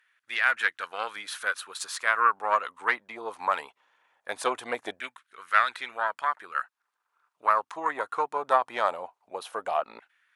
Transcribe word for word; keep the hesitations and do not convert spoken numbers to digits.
The object of all these fetes was to scatter abroad a great deal of money, and so to make the Duke of Valentinois popular, while poor Jacopo da Piano was forgotten.